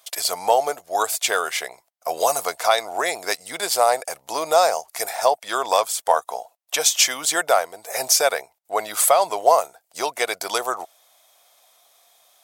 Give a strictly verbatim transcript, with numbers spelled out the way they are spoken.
is a moment worth cherishing. A one-of-a-kind ring that you design at Blue Nile can help your love sparkle. Just choose your diamond and setting. When you've found the one, you'll get it delivered